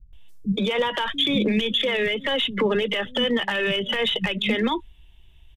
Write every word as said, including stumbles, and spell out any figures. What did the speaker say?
il y a la partie métier A E S H pour les personnes A E S H actuellement.